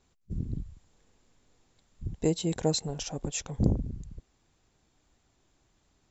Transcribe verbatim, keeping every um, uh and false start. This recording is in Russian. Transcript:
петя и красная шапочка